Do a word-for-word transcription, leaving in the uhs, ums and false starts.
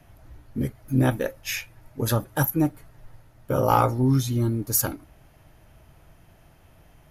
Mikhnevich was of ethnic Belarusian descent.